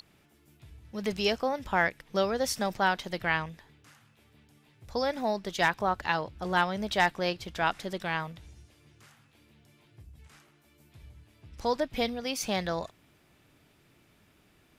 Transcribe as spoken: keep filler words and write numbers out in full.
With the vehicle in park, lower the snowplow to the ground. Pull and hold the jack lock out, allowing the jack leg to drop to the ground. Pull the pin release handle